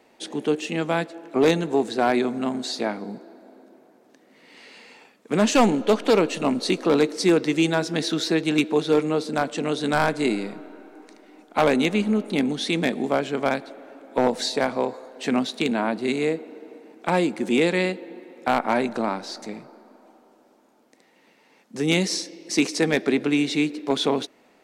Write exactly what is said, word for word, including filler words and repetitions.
skutočňovať len vo vzájomnom vzťahu. V našom tohtoročnom cykle Lectio Divina sme sústredili pozornosť na činnosť nádeje, ale nevyhnutne musíme uvažovať o vzťahoch činnosti nádeje aj k viere a aj k láske. Dnes si chceme priblížiť posolstvo